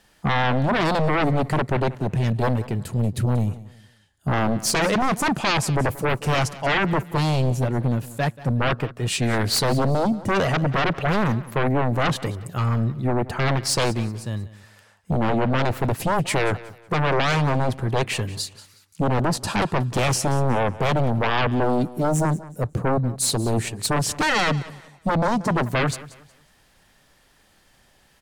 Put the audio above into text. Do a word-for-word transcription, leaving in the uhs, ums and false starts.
Um, you know, any more than we could have predicted the pandemic in twenty twenty. Um, so I mean, it's impossible to forecast all the things that are going to affect the market this year. So you need to have a better plan for your investing, um, your retirement savings, and you know your money for the future than relying on these predictions. You know, this type of guessing or betting wildly isn't a prudent solution. So instead, you need to diversify.